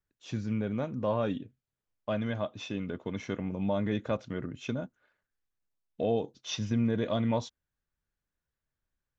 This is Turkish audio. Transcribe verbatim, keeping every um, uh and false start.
çizimlerinden daha iyi. Anime ha- şeyinde konuşuyorum bunu. Mangayı katmıyorum içine. O çizimleri, animasyon